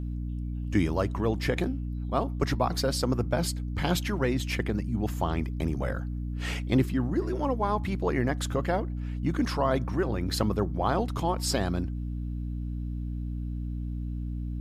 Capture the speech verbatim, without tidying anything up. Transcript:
Do you like grilled chicken? Well, ButcherBox has some of the best pasture-raised chicken that you will find anywhere. And if you really want to wow people at your next cookout, you can try grilling some of their wild-caught salmon